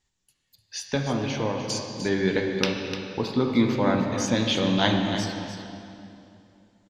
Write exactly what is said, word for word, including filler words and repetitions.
Stefan Schwartz, the director, was looking for an essential nineties.